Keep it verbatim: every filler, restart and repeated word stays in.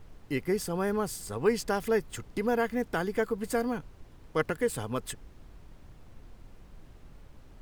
एकै समयमा सबै स्टाफलाई छुट्टीमा राख्ने तालिकाको विचारमा पटक्कै सहमत छु।